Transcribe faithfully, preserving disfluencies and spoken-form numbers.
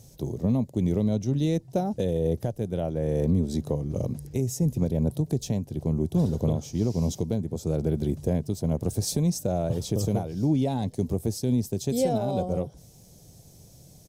Tour, no? Quindi Romeo e Giulietta, eh, Cattedrale Musical. E senti Marianna, tu che c'entri con lui? Tu non lo conosci, io lo conosco bene, ti posso dare delle dritte, eh? Tu sei una professionista eccezionale, lui è anche un professionista eccezionale, io... però